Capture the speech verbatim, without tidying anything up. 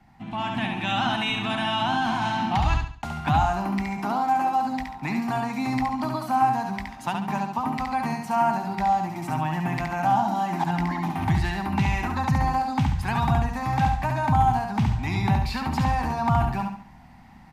కాలం నీతో నడవదు, నిన్నడిగి ముందుకు సాగదు, సంకల్పం ఒకటే చాలదు, దానికి సమయమే కదరా ఆయుధం. విజయం నేరుగా చేరదు, శ్రమ పడితే రక్కగా మారదు, నీ లక్ష్యం చేరే మార్గం